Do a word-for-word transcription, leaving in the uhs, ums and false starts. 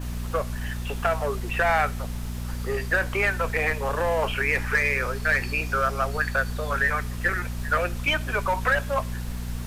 se está movilizando. Eh, yo entiendo que es engorroso y es feo y no es lindo dar la vuelta a todo León. Yo lo entiendo y lo comprendo,